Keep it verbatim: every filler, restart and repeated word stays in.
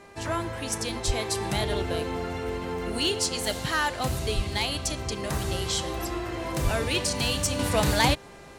Strong Christian Church Middelburg, which is a part of the United Denominations, originating from Life